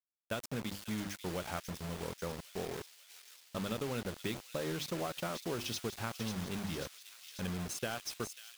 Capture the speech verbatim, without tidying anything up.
that's going to be huge for what happens in the world going forward. Um, another one of the big players to watch out for is just what's happening in India. And I mean, the stats for